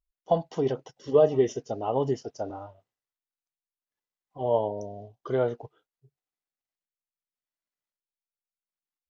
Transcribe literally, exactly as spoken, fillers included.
펌프 이렇게 두 가지가 있었잖아. 나눠져 있었잖아. 어, 그래가지고,